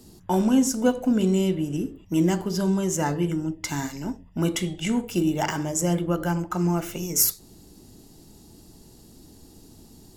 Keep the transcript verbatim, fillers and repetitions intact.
Omwezi gwa kumi n'ebiri ng'ennaku z'omwezi abiri mu ttaano mwe tujjuukirira amazaalibwa ga Mukama waffe Yesu.